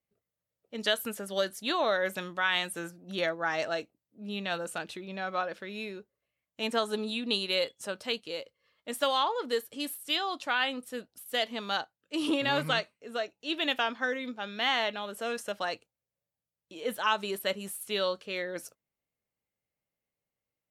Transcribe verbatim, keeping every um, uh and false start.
And Justin says, well, it's yours. And Brian says, yeah, right. Like, you know that's not true. You know about it for you. And he tells him, you need it, so take it. And so all of this, he's still trying to set him up. You know, mm-hmm. it's like, it's like, even if I'm hurting, if I'm mad and all this other stuff, like, it's obvious that he still cares.